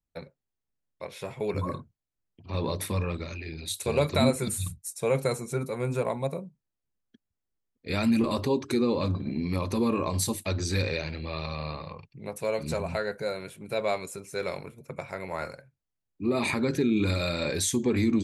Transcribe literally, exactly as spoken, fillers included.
يعني ارشحهولك يعني. هبقى اتفرج عليه يا اسطى. اتفرجت طب على انت سلس... اتفرجت على سلسلة افنجر عامة. يعني لقطات كده وأج... يعتبر انصاف اجزاء يعني ما, ما اتفرجتش على ما... حاجة كده، مش متابع من سلسلة او مش متابع حاجة معينة يعني. لا، حاجات ال- السوبر هيروز